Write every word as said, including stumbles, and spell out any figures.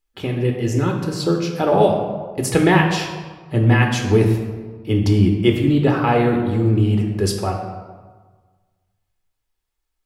candidate is not to search at all. It's to match, and match with Indeed. If you need to hire, you need this platform.